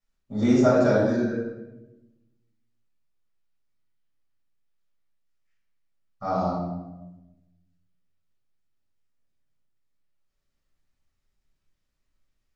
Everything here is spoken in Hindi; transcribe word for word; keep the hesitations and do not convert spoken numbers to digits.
यही सारे चैलेंजेस है। हाँ।